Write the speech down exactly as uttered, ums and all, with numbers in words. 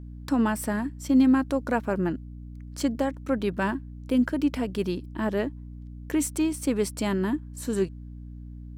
थमासआ चिनेमाट'ग्राफारमोन, सिद्धार्थ प्रदीपआ देंखो दिथागिरि आरो क्रिस्टि सेबेस्टियानआ सुजुगिरि।